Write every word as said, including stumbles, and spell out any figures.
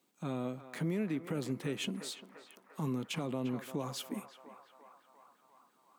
uh, community presentations on the child-centered philosophy.